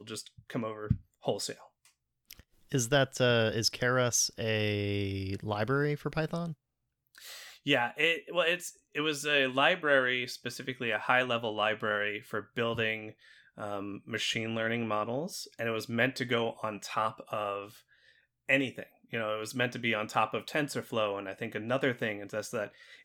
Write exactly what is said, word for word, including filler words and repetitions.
just come over wholesale. Is that uh, is Keras a library for Python? Yeah, it well, it's it was a library, specifically a high level library for building um, machine learning models, and it was meant to go on top of anything. You know, it was meant to be on top of TensorFlow, and I think another thing is that's that